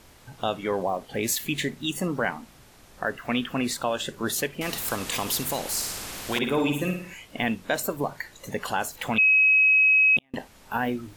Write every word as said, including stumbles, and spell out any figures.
of Your Wild Place featured Ethan Brown, our twenty twenty scholarship recipient from Thompson Falls. Way to go, Ethan, and best of luck to the class of twenty. And I